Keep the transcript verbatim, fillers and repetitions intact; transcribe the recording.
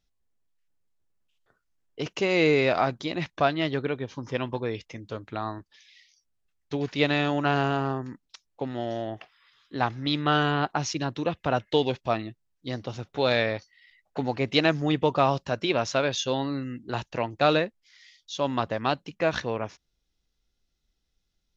Es que aquí en España yo creo que funciona un poco distinto, en plan, tú tienes una como las mismas asignaturas para todo España. Y entonces, pues, como que tienes muy pocas optativas, ¿sabes? Son las troncales, son matemáticas, geografía